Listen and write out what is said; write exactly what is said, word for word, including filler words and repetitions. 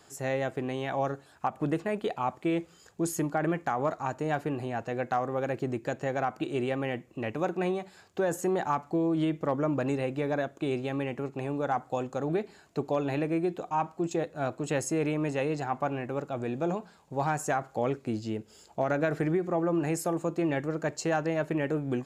है या फिर नहीं है, और आपको देखना है कि आपके उस सिम कार्ड में टावर आते हैं या फिर नहीं आते हैं। अगर टावर वगैरह की दिक्कत है, अगर आपके एरिया में नेट, नेटवर्क नहीं है तो ऐसे में आपको ये प्रॉब्लम बनी रहेगी। अगर आपके एरिया में नेटवर्क नहीं होंगे और आप कॉल करोगे तो कॉल नहीं लगेगी, तो आप कुछ आ, कुछ ऐसे एरिया में जाइए जहाँ पर नेटवर्क अवेलेबल हो, वहाँ से आप कॉल कीजिए। और अगर फिर भी प्रॉब्लम नहीं सॉल्व होती है, नेटवर्क अच्छे आते हैं या फिर नेटवर्क बिल्कुल